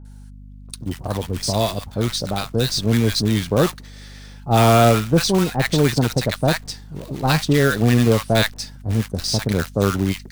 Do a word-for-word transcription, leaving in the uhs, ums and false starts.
You probably saw a post about this when this news broke. Uh, this one actually is going to take effect. Last year, it went into effect, I think, the second or third week